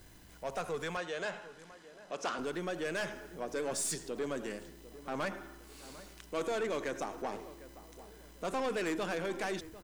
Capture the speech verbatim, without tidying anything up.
我得到啲乜嘢呢？我賺咗啲乜嘢呢？或者我蝕咗啲乜嘢？係咪？我都有呢個嘅習慣。但當我哋嚟到係去計